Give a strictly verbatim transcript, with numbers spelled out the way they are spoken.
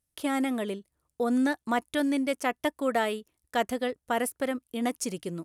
ആഖ്യാനങ്ങളിൽ, ഒന്ന് മറ്റൊന്നിന്റെ ചട്ടക്കൂടായി കഥകൾ പരസ്പരം ഇണച്ചിരിക്കുന്നു.